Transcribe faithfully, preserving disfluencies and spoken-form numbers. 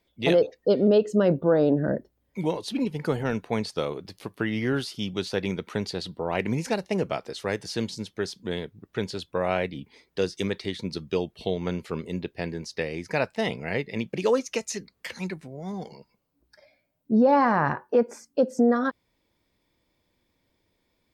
Yeah. And it, it makes my brain hurt. Well, speaking of incoherent points, though, for, for years he was citing The Princess Bride. I mean, he's got to think about this, right? The Simpsons Princess Bride. He does imitations of Bill Pullman from Independence Day. He's got a thing, right? And he, but he always gets it kind of wrong. Yeah, it's it's not